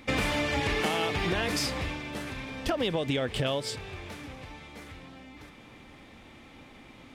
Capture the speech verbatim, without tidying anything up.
Uh, Max, tell me about the Arkells.